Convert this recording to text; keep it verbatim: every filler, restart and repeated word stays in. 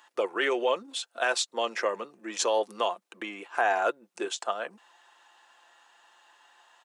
The real ones? Asked Moncharmin, resolved not to be had this time.